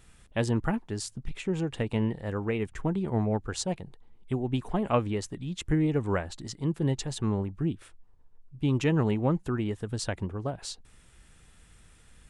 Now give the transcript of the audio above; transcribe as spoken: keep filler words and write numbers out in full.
As in practice, the pictures are taken at a rate of twenty or more per second, it will be quite obvious that each period of rest is infinitesimally brief, being generally one thirtieth of a second or less.